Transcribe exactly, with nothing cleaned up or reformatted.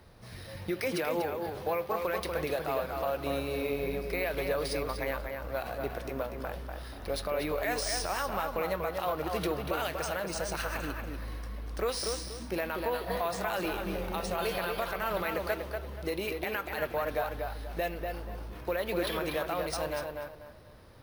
U K jauh, walaupun kuliah cuma tiga tahun. Kalau di U K agak jauh sih, makanya nggak dipertimbangkan. Terus kalau U S lama, kuliahnya empat tahun, itu jauh banget, kesana bisa sehari. Terus pilihan aku Australia. Australia kenapa? Karena lumayan dekat, jadi enak, ada keluarga. Dan kuliah juga cuma tiga tahun di sana.